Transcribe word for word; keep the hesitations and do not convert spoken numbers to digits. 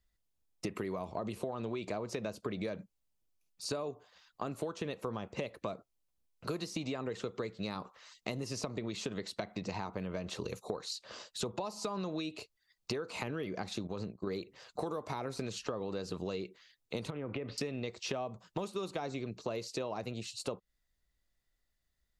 did pretty well. R B four on the week. I would say that's pretty good. So unfortunate for my pick, but good to see DeAndre Swift breaking out. And this is something we should have expected to happen eventually, of course. So busts on the week. Derrick Henry actually wasn't great. Cordell Patterson has struggled as of late. Antonio Gibson, Nick Chubb. Most of those guys you can play still. I think you should still